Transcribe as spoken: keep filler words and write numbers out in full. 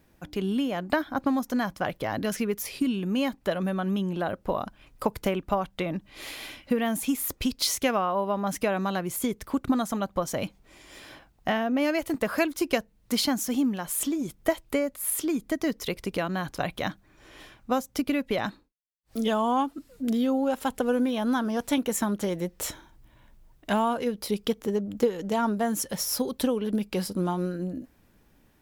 till leda att man måste nätverka. Det har skrivits hyllmeter om hur man minglar på cocktailpartyn, hur ens hisspitch ska vara och vad man ska göra med alla visitkort man har samlat på sig. Men jag vet inte, själv tycker jag att det känns så himla slitet. Det är ett slitet uttryck tycker jag, nätverka. Vad tycker du, Pia? Ja, jo, jag fattar vad du menar, men jag tänker samtidigt, ja, uttrycket det, det, det används så otroligt mycket så att man